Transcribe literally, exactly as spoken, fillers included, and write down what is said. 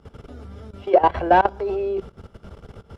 في أخلاقه